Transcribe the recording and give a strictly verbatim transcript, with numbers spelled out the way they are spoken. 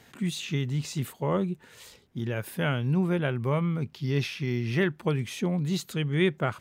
plus chez Dixie Frog. Il a fait un nouvel album qui est chez Gel Productions, distribué par